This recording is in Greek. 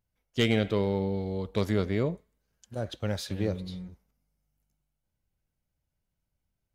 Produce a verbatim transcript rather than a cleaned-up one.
και έγινε το, το δύο δύο. Εντάξει, μπορεί να συμβεί αυτό.